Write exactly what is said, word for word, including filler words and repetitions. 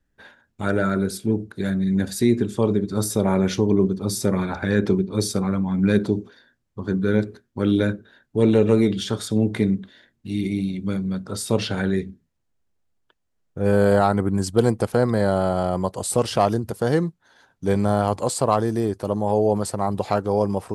على على سلوك، يعني نفسية الفرد بتأثر على شغله، بتأثر على حياته، بتأثر على معاملاته، واخد بالك؟ ولا ولا الراجل الشخص ممكن ي... ي... ما... ما تأثرش عليه. آه، يعني بالنسبة لي انت فاهم، هي ما تأثرش عليه، انت فاهم، لانها هتأثر عليه ليه طالما هو مثلا عنده حاجة هو المفروض